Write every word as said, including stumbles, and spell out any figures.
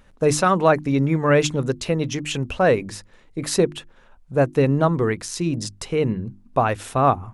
They sound like the enumeration of the ten Egyptian plagues, except that their number exceeds ten by far.